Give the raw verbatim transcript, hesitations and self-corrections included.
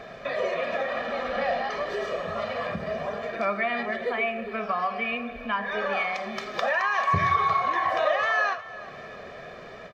Program, we're playing Vivaldi, Not to the End.